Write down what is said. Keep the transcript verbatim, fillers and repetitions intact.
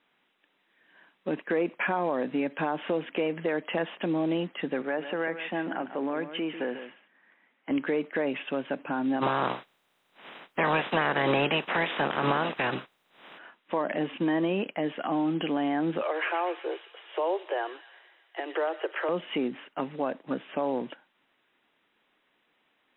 With great power, the apostles gave their testimony to the resurrection of the Lord Jesus, and great grace was upon them all. There was not a needy person among them. For as many as owned lands or houses sold them and brought the proceeds of what was sold.